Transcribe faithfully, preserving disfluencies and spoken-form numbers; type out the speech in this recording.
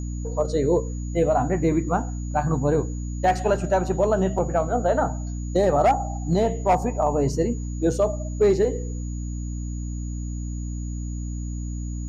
खर्चै हो, त्यही भएर हामीले डेबिटमा राख्नु पर्यो। ट्याक्सको लागि छुट्याएपछि बल्ल नेट प्रफिट आउँदैन नि त हैन, त्यही भएर नेट प्रफिट अब यसरी यो सबै चाहिँ